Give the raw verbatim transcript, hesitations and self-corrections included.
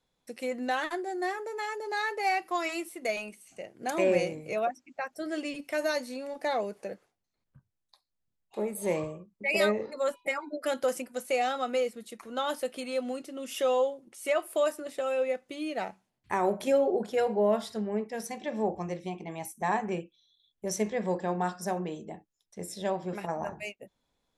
Que nada, nada, nada, nada é coincidência. Não é. É, Eu acho que tá tudo ali casadinho uma com a outra. pois é. Tem algum que Então, você, tem algum cantor assim que você ama mesmo? Tipo, nossa, eu queria muito ir no show. Se eu fosse no show, eu ia pirar. ah, o que eu, o que eu gosto muito, eu sempre vou, quando ele vem aqui na minha cidade, eu sempre vou, que é o Marcos Almeida. Não sei se você já ouviu Marcos falar. Almeida.